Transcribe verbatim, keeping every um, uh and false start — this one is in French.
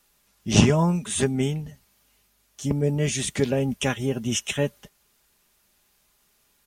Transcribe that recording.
Jiang Zemin, qui menait jusque-là une carrière discrète.